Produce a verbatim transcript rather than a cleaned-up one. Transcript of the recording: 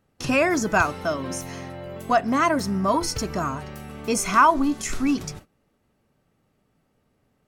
cares about those. What matters most to God is how we treat